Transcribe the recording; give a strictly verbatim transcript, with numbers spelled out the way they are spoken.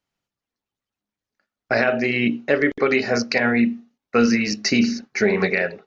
I had the everybody has Gary Buzzy's teeth dream again.